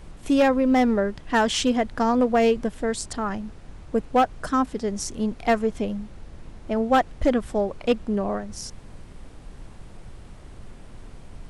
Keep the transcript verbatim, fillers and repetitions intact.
Thea remembered how she had gone away the first time, with what confidence in everything, and what pitiful ignorance.